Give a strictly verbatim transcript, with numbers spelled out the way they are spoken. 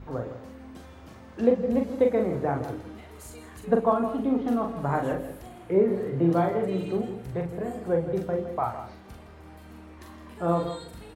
Why? Let, let's take an example. The Constitution of Bharat is divided into different twenty-five parts. Uh,